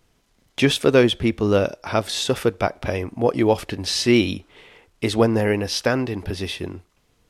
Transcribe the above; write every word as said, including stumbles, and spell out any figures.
just for those people that have suffered back pain, what you often see is when they're in a standing position,